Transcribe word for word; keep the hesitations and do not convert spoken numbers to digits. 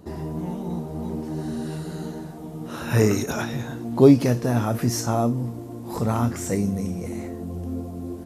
कोई कहता है हाफिज साहब खुराक सही नहीं है,